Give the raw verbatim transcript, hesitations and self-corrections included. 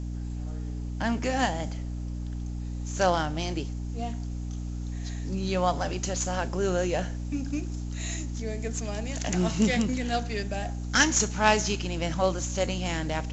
I'm good. So, uh, Mandy. Yeah? You won't let me touch the hot glue, will you? You want to get some on you? No, okay, I can help you with that. I'm surprised you can even hold a steady hand after